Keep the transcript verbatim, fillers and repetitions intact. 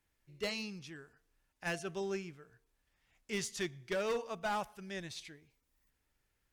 danger as a believer is to go about the ministry